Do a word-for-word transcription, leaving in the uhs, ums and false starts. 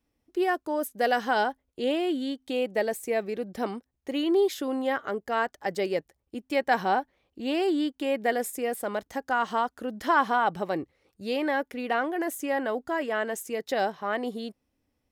Olympiacos दलः AEK. दलस्य विरुद्धं त्रीणि शून्य अङ्कात् अजयत् इत्यतः ए.ई.के. दलस्य समर्थकाः क्रुद्धाः अभवन्, येन क्रीडाङ्गणस्य नौकायानस्य च हानिः।